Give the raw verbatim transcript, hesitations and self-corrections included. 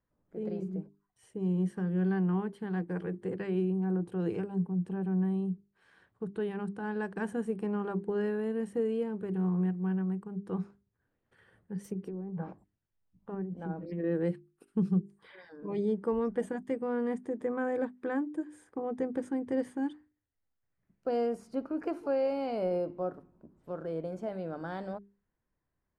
Qué triste. Sí, sí, salió en la noche a la carretera y al otro día la encontraron ahí. Justo yo no estaba en la casa, así que no la pude ver ese día, pero mi hermana me contó. Así que bueno, No, pobrecita no. mi bebé. Mm. Oye, ¿y ¿cómo empezaste con este tema de las plantas? ¿Cómo te empezó a interesar? Pues yo creo que fue por, por herencia de mi mamá, ¿no?